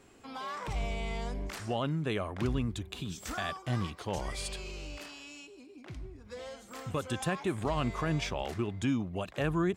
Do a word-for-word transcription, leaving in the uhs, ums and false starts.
One they are willing to keep at any cost. But Detective Ron Crenshaw will do whatever it